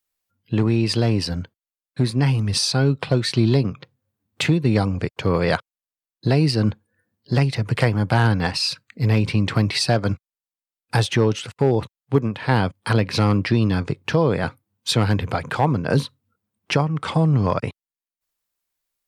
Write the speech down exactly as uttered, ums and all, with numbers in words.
Louise Lazen, whose name is so closely linked to the young Victoria. Lazen later became a baroness in eighteen twenty-seven, as George the Fourth wouldn't have Alexandrina Victoria surrounded by commoners. John Conroy,